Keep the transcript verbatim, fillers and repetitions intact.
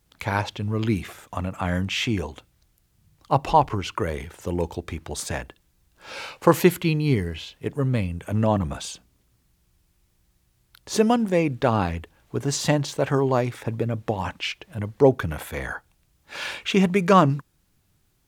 cast in relief on an iron shield. A pauper's grave, the local people said. For fifteen years it remained anonymous. Simone Weil died with a sense that her life had been a botched and a broken affair. She had begun